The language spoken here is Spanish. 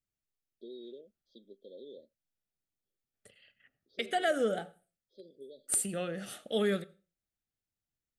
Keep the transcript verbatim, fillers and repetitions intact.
Te diré, sí que está la duda. ¿Ya lo Está la jugaste? duda. ¿Ya lo jugaste? Sí, obvio, obvio que